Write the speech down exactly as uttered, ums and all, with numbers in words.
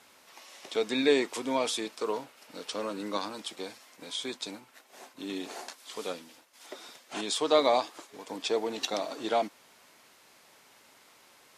저 릴레이 구동할 수 있도록 저는 인강하는 쪽에 스위치는 이 소자입니다. 이 소자가 보통 재보니까 일 암페어